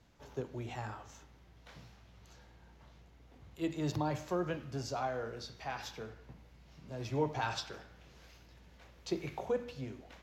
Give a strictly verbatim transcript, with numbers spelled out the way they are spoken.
that we have. It is my fervent desire as a pastor, as your pastor, to equip you